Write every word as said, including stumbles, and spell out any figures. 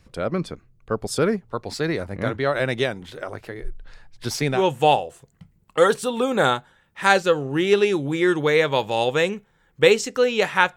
To Edmonton. Purple City? Purple City, I think yeah. that'd be all right. And again, like just seeing that. To evolve. Ursaluna has a really weird way of evolving. Basically, you have